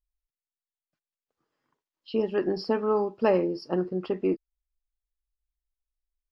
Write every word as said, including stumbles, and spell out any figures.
She has written several plays and contributes